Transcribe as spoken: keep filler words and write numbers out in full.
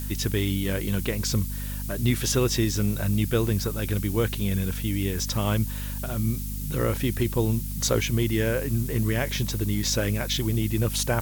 to be uh, you know getting some uh, new facilities and, and new buildings that they're going to be working in in a few years' time. Um, there are a few people on social media in, in reaction to the news saying actually we need enough staff